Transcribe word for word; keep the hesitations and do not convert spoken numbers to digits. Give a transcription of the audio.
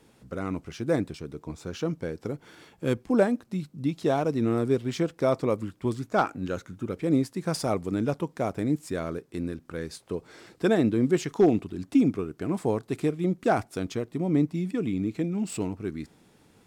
brano precedente, cioè The Concession Petre, eh, Poulenc di- dichiara di non aver ricercato la virtuosità nella scrittura pianistica, salvo nella toccata iniziale e nel presto, tenendo invece conto del timbro del pianoforte che rimpiazza in certi momenti i violini che non sono previsti.